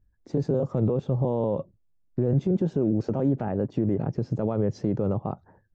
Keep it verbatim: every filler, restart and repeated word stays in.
其实很多时候人均就是五十到一百的距离啊，就是在外面吃一顿的话。